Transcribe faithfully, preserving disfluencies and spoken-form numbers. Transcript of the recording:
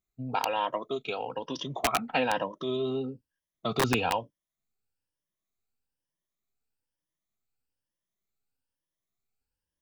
Bảo là đầu tư kiểu đầu tư chứng khoán hay là đầu tư đầu tư gì hả ông?